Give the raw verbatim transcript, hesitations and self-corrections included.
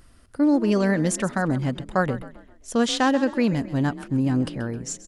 Colonel Wheeler and Mister Harmon had departed, so a shout of agreement went up from the young Careys.